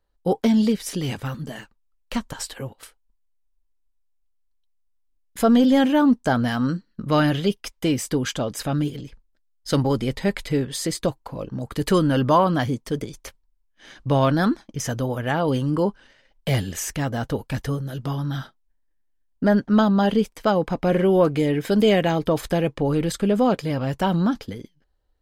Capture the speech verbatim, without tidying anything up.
och en livslevande katastrof. Familjen Rantanen var en riktig storstadsfamilj som bodde i ett högt hus i Stockholm och åkte tunnelbana hit och dit. Barnen, Isadora och Ingo, älskade att åka tunnelbana. Men mamma Ritva och pappa Roger funderade allt oftare på hur det skulle vara att leva ett annat liv.